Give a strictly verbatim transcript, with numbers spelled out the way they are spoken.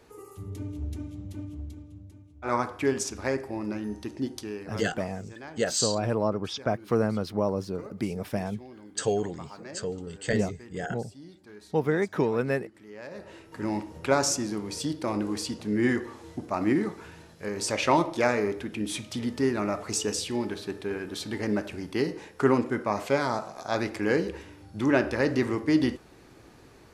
À l'heure actuelle, c'est vrai qu'on a une technique qui est Yeah. band. Yes. So I had a lot of respect for them as well as a, being a fan. Totally. Totally. Yeah. Kenny. Yeah. Well, well, very cool. And then que l'on classe ces ovocytes en ovocytes mûrs ou pas mûrs, euh, sachant qu'il y a euh, toute une subtilité dans l'appréciation de, cette, de ce degré de maturité que l'on ne peut pas faire avec l'œil, d'où l'intérêt de développer des